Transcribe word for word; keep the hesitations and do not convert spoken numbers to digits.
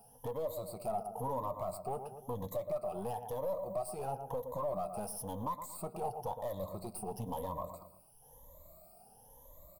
Det behövs ett så kallat coronapassport undertecknat av läkare och baserat på ett coronatest som är max fyrtioåtta eller sjuttiotvå timmar gammalt.